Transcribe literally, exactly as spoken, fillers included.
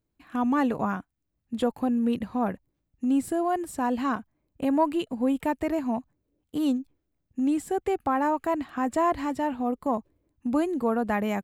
ᱦᱟᱢᱟᱞᱚᱜᱼᱟ ᱡᱚᱠᱷᱚᱱ ᱢᱤᱫ ᱦᱚᱲ ᱱᱤᱥᱟᱹᱣᱟᱱ ᱥᱟᱞᱦᱟ ᱮᱢᱚᱜᱤᱡ ᱦᱩᱭ ᱠᱟᱛᱮ ᱨᱮᱦᱚᱸ ᱤᱧ ᱱᱤᱥᱟᱹᱛᱮ ᱯᱟᱲᱟᱣ ᱟᱠᱟᱱ ᱦᱟᱡᱟᱨ ᱦᱟᱡᱟᱨ ᱦᱚᱲ ᱠᱚ ᱵᱟᱹᱧ ᱜᱚᱲᱚ ᱫᱟᱲᱮ